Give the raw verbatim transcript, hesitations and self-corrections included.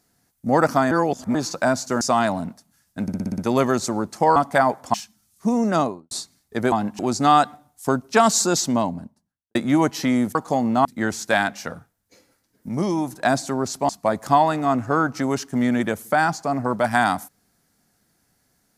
Mordecai makes Esther silent and delivers a rhetorical knockout punch. Who knows if it was not for just this moment that you achieved your stature? Moved, Esther responds by calling on her Jewish community to fast on her behalf.